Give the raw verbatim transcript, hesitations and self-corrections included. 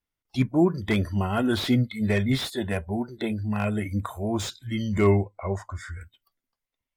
Die Bodendenkmale sind in der Liste der Bodendenkmale in Groß-Lindow aufgeführt.